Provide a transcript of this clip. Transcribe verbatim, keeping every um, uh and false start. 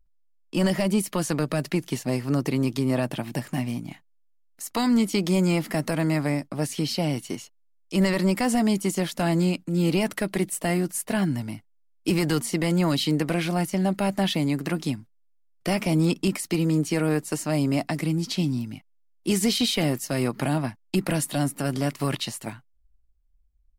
и находить способы подпитки своих внутренних генераторов вдохновения. Вспомните гениев, которыми вы восхищаетесь, и наверняка заметите, что они нередко предстают странными и ведут себя не очень доброжелательно по отношению к другим. Так они экспериментируют со своими ограничениями и защищают свое право и пространство для творчества.